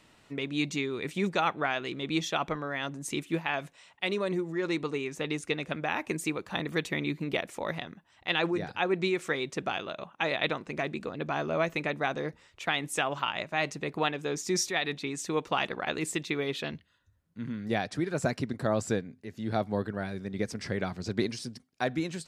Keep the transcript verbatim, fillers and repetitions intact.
Maybe you do. If you've got Riley, maybe you shop him around and see if you have anyone who really believes that he's going to come back and see what kind of return you can get for him. And I would yeah. I would be afraid to buy low. I, I don't think I'd be going to buy low. I think I'd rather try and sell high if I had to pick one of those two strategies to apply to Riley's situation. Mm-hmm. Yeah, tweet at us at Keeping Karlsson if you have Morgan Riley, then you get some trade offers. I'd be interested. I'd be interested